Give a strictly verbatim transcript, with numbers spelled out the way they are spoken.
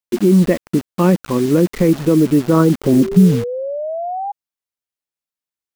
The indexed icon located on the design point.